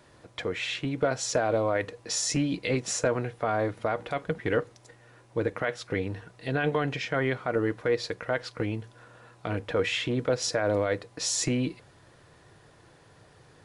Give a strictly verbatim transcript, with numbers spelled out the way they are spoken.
Toshiba Satellite C eight seventy-five laptop computer with a cracked screen, and I'm going to show you how to replace a cracked screen on a Toshiba Satellite C